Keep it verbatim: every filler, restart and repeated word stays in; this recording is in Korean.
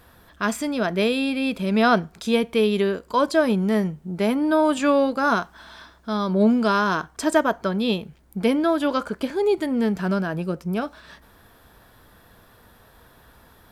아스니와 내일이 되면 기에테이르 꺼져 있는 덴노조가 어, 뭔가 찾아봤더니 덴노조가 그렇게 흔히 듣는 단어는 아니거든요.